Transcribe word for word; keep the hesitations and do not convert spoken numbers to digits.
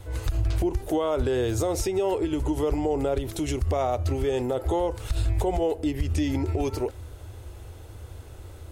Pourquoi les enseignants et le gouvernement n'arrivent toujours pas à trouver un accord? Comment éviter une autre